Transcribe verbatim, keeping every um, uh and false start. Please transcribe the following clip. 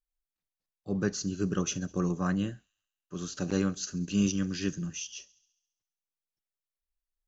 Obecnie wybrał się na polowanie, pozostawiając swym więźniom żywność.